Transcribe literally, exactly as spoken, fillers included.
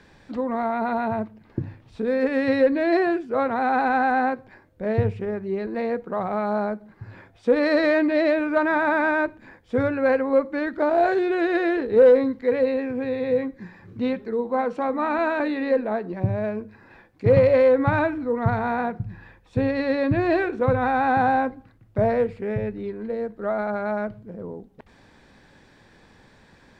Runat, sinizonat, pesediele prat, sinizonat, sulver upicaire, increasing, di truba samaire l'anyel, que m'has donat, sinizonat, pesediele prat.